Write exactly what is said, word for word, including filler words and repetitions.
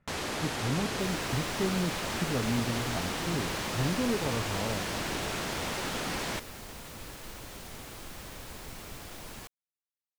그 잘못된 그릇 때문에 지키지 않는 경우가 많지, 정도에 따라서